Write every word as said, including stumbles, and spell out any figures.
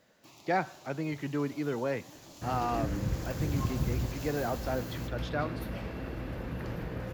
Yeah, I think you could do it either way. Um, I think you could get you could get it outside of two touchdowns.